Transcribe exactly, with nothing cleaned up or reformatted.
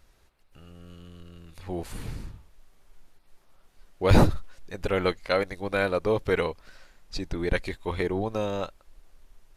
Mm, uf. Bueno, dentro de lo que cabe ninguna de las dos, pero si tuvieras que escoger una,